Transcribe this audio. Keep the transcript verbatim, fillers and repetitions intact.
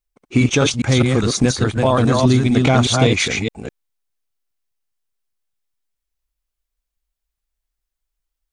He just paid for the Snickers bar and is leaving the gas station.